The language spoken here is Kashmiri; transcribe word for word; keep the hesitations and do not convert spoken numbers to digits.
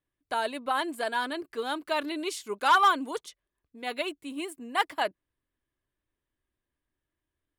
طالبان زنانن کٲم کرنہٕ نش رکاوان وُچھتھ مےٚ گٔیہ تہنٛز نكحت۔